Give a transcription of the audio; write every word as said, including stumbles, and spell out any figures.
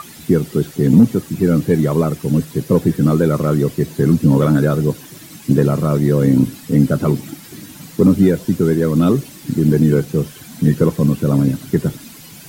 Cierto es que muchos quisieran ser y hablar como este profesional de la radio, que es el último gran hallazgo de la radio en, en Cataluña. Buenos días, Tito de Diagonal. Bienvenido a estos micrófonos de la mañana. ¿Qué tal?